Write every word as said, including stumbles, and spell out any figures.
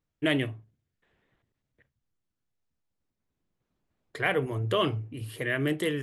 Un año. Claro, un montón. Y generalmente el